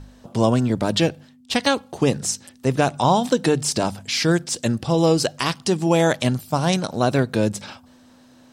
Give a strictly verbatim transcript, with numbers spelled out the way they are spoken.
Blowing your budget? Check out Quince. They've got all the good stuff, shirts and polos, activewear, and fine leather goods,